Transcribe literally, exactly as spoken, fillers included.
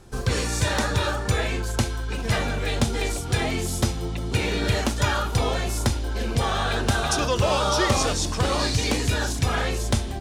To the Lord Jesus Christ.